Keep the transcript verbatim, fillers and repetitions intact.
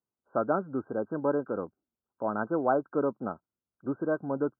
सदांच दुसऱ्याचें बरें करप, कोणाचें वायट करप ना, दुसऱ्याक मदत